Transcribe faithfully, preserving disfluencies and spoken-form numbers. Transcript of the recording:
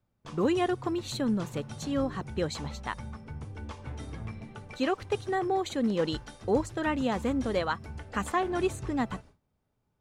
ロイヤルコミッションの設置を発表しました。記録的な猛暑によりオーストラリア全土では火災のリスクが高